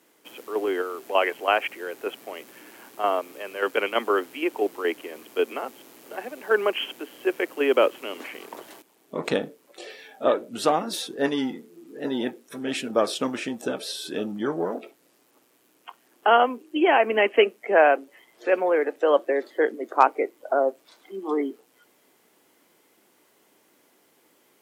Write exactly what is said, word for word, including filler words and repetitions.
earlier, well, I guess last year at this point. Um, and there have been a number of vehicle break-ins, but not. I haven't heard much specifically about snow machines. Okay. Uh, Zaz, any any information about snow machine thefts in your world? Um, yeah, I mean, I think uh, similar to Philip, there's certainly pockets of thievery